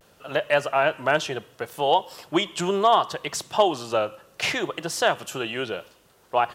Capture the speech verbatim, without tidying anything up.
as I mentioned before, we do not expose the cube itself to the user, right?